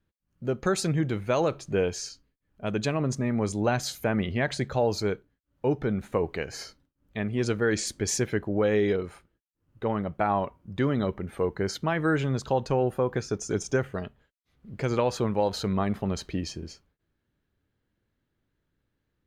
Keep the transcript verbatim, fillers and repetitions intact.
The person who developed this, uh, the gentleman's name was Les Femi. He actually calls it open focus. And he has a very specific way of going about doing open focus. My version is called total focus. It's, it's different because it also involves some mindfulness pieces.